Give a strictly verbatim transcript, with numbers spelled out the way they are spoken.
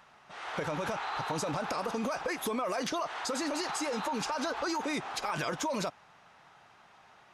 快看快看，他方向盘打得很快，哎，左面来车了，小心小心，见缝插针，哎呦嘿，差点撞上。